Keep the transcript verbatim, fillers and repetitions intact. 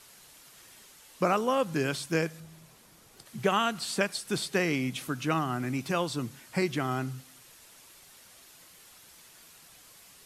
But I love this, that God sets the stage for John, and he tells him, hey, John,